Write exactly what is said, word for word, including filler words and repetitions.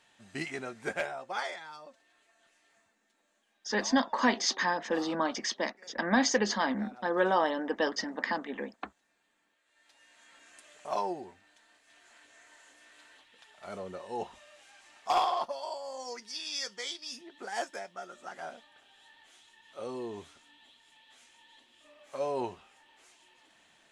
Beating them down. Bye, Al. So it's not quite as powerful as you might expect, and most of the time I rely on the built-in vocabulary. Oh. I don't know. Oh. Oh, yeah, baby. Blast that motherfucker. Oh. Oh.